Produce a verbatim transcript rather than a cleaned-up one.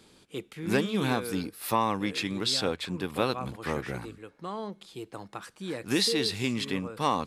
Then you have the far-reaching research and development program. This is hinged in part